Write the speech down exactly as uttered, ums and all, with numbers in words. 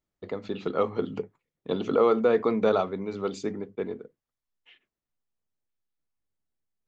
ده كان فيل في الأول ده، يعني اللي في الأول ده هيكون دلع بالنسبة للسجن التاني ده.